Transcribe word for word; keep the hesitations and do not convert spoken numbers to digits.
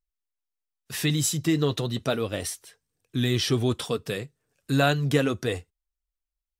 Félicité n'entendit pas le reste. Les chevaux trottaient, l'âne galopait.